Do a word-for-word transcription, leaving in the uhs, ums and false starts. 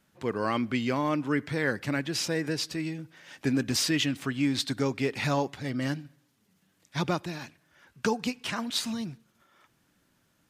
or I'm beyond repair, can I just say this to you? Then the decision for you is to go get help. Amen? How about that? Go get counseling.